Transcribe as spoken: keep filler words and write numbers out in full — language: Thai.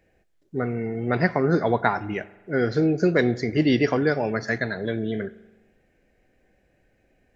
มันมันให้ความรู้สึกอวกาศดีอะเออซึ่งซึ่งเป็นสิ่งที่ดีที่เขาเลือกเอามาใช้กับหนังเรื่องนี้มัน